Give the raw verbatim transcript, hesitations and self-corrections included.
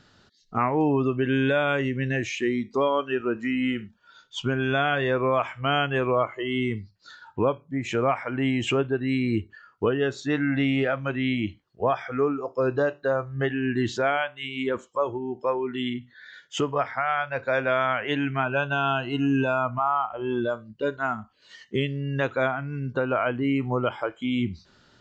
أعوذ بالله من الشيطان الرجيم بسم الله الرحمن الرحيم رب اشرح لي صدري ويسر لي أمري واحلل عقدة من لساني يفقه قولي سبحانك لا علم لنا إلا ما علمتنا إنك أنت العليم الحكيم.